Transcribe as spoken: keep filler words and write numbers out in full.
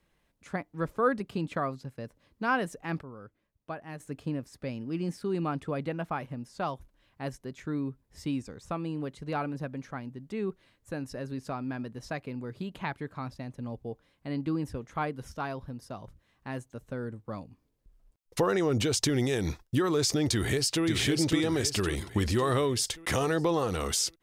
tra- referred to King Charles the Fifth not as emperor, but as the King of Spain, leading Suleiman to identify himself as the true Caesar, something which the Ottomans have been trying to do since, as we saw in Mehmed the Second, where he captured Constantinople, and in doing so tried to style himself as the Third Rome. For anyone just tuning in, you're listening to History to Shouldn't History Be a Mystery with your host, Connor Bolanos.